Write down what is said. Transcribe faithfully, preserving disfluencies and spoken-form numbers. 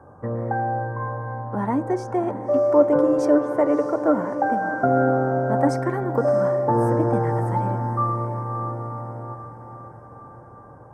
笑いとして一方的に消費されることはあっても、私からのことは全て流される。